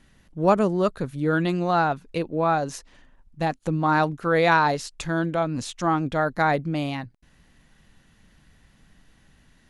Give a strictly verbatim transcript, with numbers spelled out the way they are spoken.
What a look of yearning love it was that the mild gray eyes turned on the strong dark-eyed man.